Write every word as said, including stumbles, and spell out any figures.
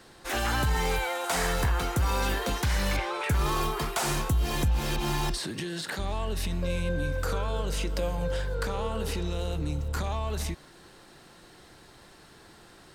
So just call if you need me, call if you don't, call if you love me, call if you